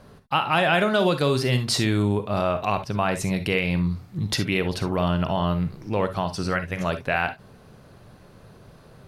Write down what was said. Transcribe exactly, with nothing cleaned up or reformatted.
I, I don't know what goes into uh, optimizing a game to be able to run on lower consoles or anything like that.